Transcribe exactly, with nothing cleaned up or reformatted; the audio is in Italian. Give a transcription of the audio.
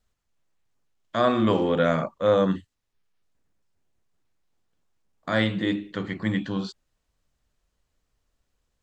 Allora, ehm, hai detto che quindi tu